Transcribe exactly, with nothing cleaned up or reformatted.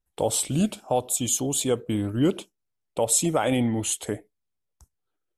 Das Lied hat sie so sehr berührt, dass sie weinen musste.